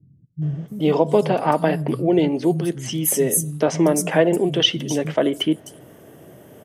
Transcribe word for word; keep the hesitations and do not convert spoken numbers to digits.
Die Roboter arbeiten ohnehin so präzise, dass man keinen Unterschied in der Qualität